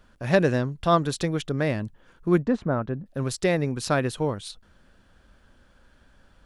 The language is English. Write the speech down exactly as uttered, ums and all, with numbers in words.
Ahead of them, Tom distinguished a man who had dismounted and was standing beside his horse.